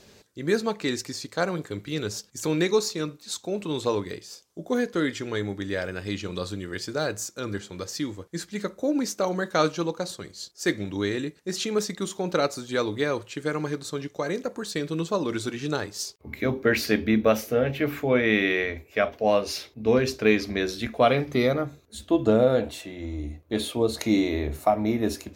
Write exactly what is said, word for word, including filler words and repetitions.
E mesmo aqueles que ficaram em Campinas estão negociando desconto nos aluguéis. O corretor de uma imobiliária na região das universidades, Anderson da Silva, explica como está o mercado de locações. Segundo ele, estima-se que os contratos de aluguel tiveram uma redução de quarenta por cento nos valores originais. O que eu percebi bastante foi que após dois, três meses de quarentena, estudante, pessoas que, famílias que